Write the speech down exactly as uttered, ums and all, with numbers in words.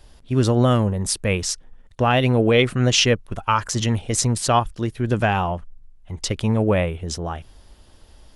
He was alone in space, gliding away from the ship with oxygen hissing softly through the valve and ticking away his life.